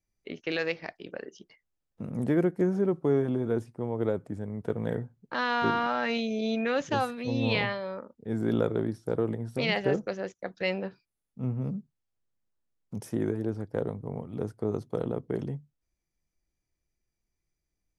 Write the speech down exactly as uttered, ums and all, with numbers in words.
El que lo deja, iba a decir. Mm, Yo creo que eso se lo puede leer así como gratis en internet. Eh, Ay, no Es como, sabía. es de la revista Rolling Stone, Mira esas creo. cosas que aprendo. Ujú. Sí, de ahí le sacaron como las cosas para la peli.